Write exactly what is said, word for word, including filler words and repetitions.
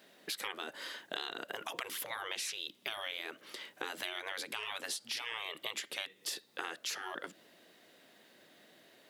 There's kind of a uh, an open pharmacy area uh, there, and there's a guy with this giant, intricate uh, chart of